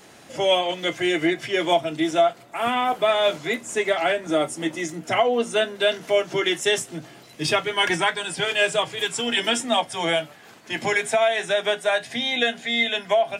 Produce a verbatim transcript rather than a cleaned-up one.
Vor ungefähr vier Wochen dieser aberwitzige Einsatz mit diesen Tausenden von Polizisten. Ich habe immer gesagt, und es hören jetzt auch viele zu, die müssen auch zuhören, die Polizei wird seit vielen, vielen Wochen